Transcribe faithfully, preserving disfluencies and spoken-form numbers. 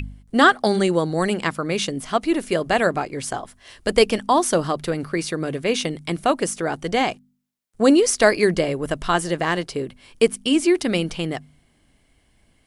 Not only will morning affirmations help you to feel better about yourself, but they can also help to increase your motivation and focus throughout the day. When you start your day with a positive attitude, it's easier to maintain that